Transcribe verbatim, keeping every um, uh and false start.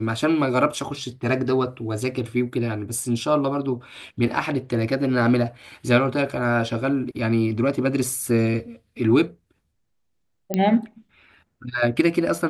عشان ما جربتش اخش التراك دوت واذاكر فيه وكده يعني، بس ان شاء الله برضو من احد التراكات اللي انا اعملها. زي ما أنا قلت لك انا شغال يعني دلوقتي بدرس آه، الويب. تمام. آه، كده كده اصلا